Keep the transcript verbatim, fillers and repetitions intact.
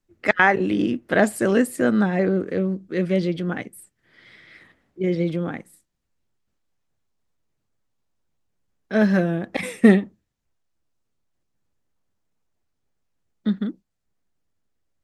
Ali para selecionar, eu, eu, eu viajei demais. Viajei demais. Aham. Uhum.